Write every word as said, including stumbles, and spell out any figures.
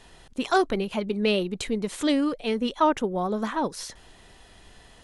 The opening had been made between the flue and the outer wall of the house.